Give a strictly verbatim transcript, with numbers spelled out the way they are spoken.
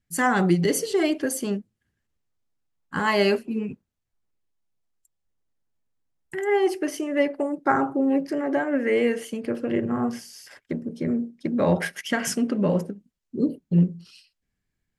sabe? Desse jeito, assim. Ai, aí eu fui, é, tipo assim, veio com um papo muito nada a ver, assim, que eu falei, nossa, que, que, que bosta, que assunto bosta. Enfim.